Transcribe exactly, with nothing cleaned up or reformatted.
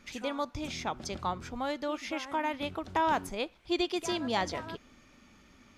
ঈদের মধ্যে সবচেয়ে কম সময়ে দৌড় শেষ করার রেকর্ডটাও আছে হিদেকিচি মিয়াজাকি।